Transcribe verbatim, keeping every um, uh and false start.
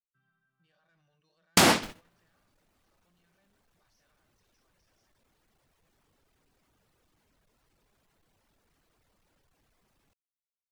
Bigarren mundu gerran Japoniarren base garrantzitsua izan zen.